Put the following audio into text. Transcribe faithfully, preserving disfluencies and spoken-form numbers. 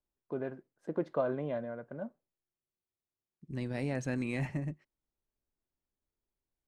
उधर से कुछ कॉल नहीं आने वाला था ना? नहीं भाई, ऐसा नहीं है।